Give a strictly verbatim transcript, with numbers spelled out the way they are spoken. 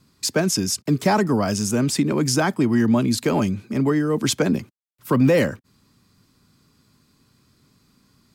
expenses and categorizes them so you know exactly where your money's going and where you're overspending. From there,